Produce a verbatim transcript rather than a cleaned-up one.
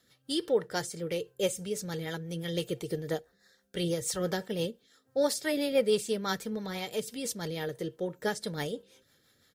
ഈ പോഡ്കാസ്റ്റിലൂടെ S B S Malayalam നിങ്ങളിലേക്ക് എത്തിക്കുന്നത്. പ്രിയ ശ്രോതാക്കളെ, ഓസ്ട്രേലിയയിലെ ദേശീയ മാധ്യമമായ എസ് ബി എസ് മലയാളത്തിൽ പോഡ്കാസ്റ്റുമായി